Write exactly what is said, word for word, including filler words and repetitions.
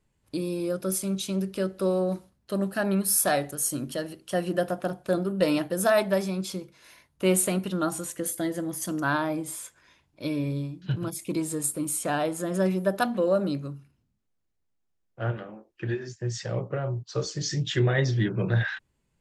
E eu tô sentindo que eu tô, tô no caminho certo, assim, que a, vi- que a vida tá tratando bem. Apesar da gente ter sempre nossas questões emocionais, eh, umas crises existenciais, mas a vida tá boa, amigo. Ah, não. Crise existencial é para só se sentir mais vivo, né?